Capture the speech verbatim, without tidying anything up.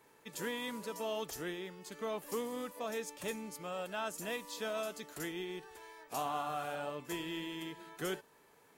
He dreamed a bold dream to grow food for his kinsmen as nature decreed. I'll be good